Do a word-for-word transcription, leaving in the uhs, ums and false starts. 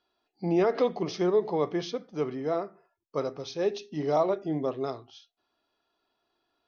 N'hi ha que el conserven com a peça d'abrigar per a passeig i gala hivernals.